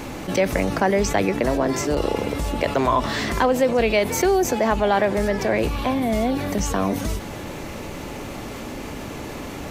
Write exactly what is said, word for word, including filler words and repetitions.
different colors that you're gonna want to get them all. I was able to get two, so they have a lot of inventory. And the sound